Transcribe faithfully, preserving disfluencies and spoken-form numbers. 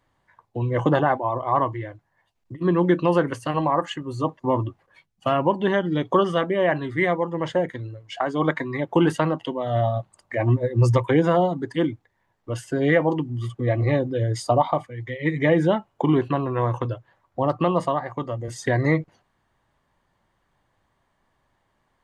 وإنه ياخدها لاعب عر- عربي يعني. دي من وجهة نظري، بس أنا ما أعرفش بالظبط برضه. فبرضه هي الكرة الذهبية يعني فيها برضه مشاكل، مش عايز أقول لك إن هي كل سنة بتبقى يعني مصداقيتها بتقل. بس هي برضه يعني هي الصراحة في جاي- جايزة كله يتمنى إنه ياخدها، وأنا أتمنى صراحة ياخدها، بس يعني